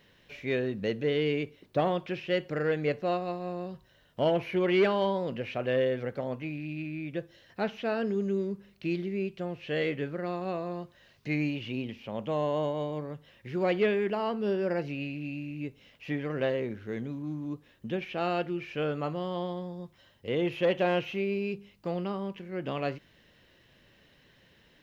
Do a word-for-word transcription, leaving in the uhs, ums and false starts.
Bébé tente ses premiers pas, en souriant de sa lèvre candide, à sa nounou qui lui tend ses deux bras. Puis il s'endort, joyeux l'âme ravie, sur les genoux de sa douce maman. Et c'est ainsi qu'on entre dans la vie.